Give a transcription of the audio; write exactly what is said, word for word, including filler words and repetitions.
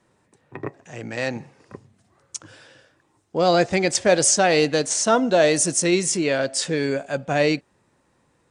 Amen. Well, I think it's fair to say that some days it's easier to obey